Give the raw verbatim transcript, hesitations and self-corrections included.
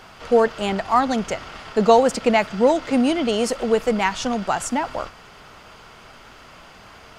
Port, and Arlington. The goal was to connect rural communities with the national bus network.